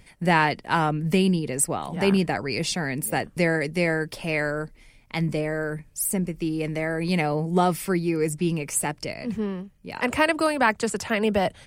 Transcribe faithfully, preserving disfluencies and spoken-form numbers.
that um, they need as well. Yeah. They need that reassurance yeah. that their their care and their sympathy and their, you know, love for you is being accepted. Mm-hmm. Yeah. And kind of going back just a tiny bit,